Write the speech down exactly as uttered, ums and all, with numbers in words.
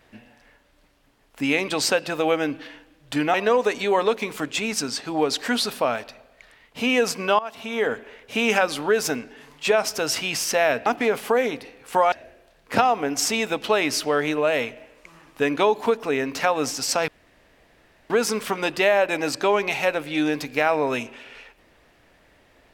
The angel said to the women, "Do not I know that you are looking for Jesus who was crucified? He is not here. He has risen, just as he said. Do not be afraid, for I come and see the place where he lay. Then go quickly and tell his disciples, risen from the dead and is going ahead of you into Galilee.